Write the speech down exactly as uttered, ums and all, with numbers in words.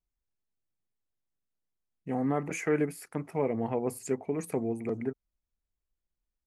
Ya onlarda şöyle bir sıkıntı var ama hava sıcak olursa bozulabilir.